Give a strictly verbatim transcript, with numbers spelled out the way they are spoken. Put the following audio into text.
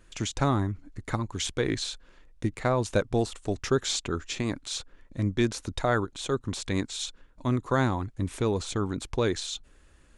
There's time, it conquers space, it cows that boastful trickster chance, and bids the tyrant circumstance uncrown and fill a servant's place.